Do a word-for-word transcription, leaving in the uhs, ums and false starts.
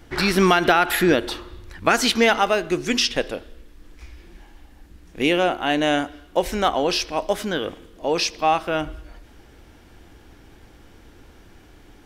diesem Mandat führt. Was ich mir aber gewünscht hätte, wäre eine offene Aussprache, offenere Aussprache